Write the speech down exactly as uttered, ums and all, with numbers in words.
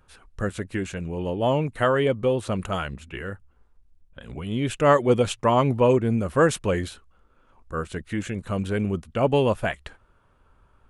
Persecution will alone carry a bill sometimes, dear. And when you start with a strong vote in the first place, persecution comes in with double effect.